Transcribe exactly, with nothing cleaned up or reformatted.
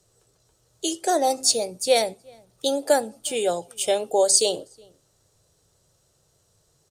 依个人浅见应更具有全国性